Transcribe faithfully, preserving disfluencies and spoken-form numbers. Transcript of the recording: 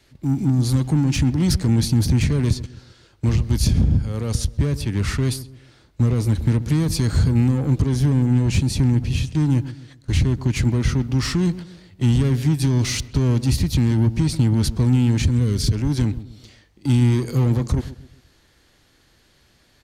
знакомы очень близко, мы с ним встречались, может быть, раз пять или шесть на разных мероприятиях, но он произвел на меня очень сильное впечатление, как человек очень большой души, и я видел, что действительно его песни, его исполнение очень нравятся людям, и вокруг